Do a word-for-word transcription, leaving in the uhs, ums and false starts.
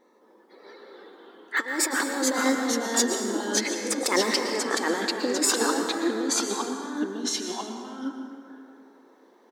好了，小朋友们，今天的故事就讲到这里了。你们喜欢？你们喜欢？你们喜欢吗？